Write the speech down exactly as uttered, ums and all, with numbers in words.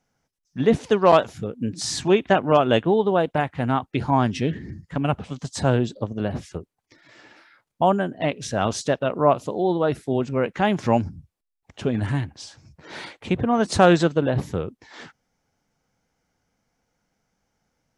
Lift the right foot and sweep that right leg all the way back and up behind you, coming up off the toes of the left foot. On an exhale, step that right foot all the way forwards where it came from, between the hands. Keeping on the toes of the left foot.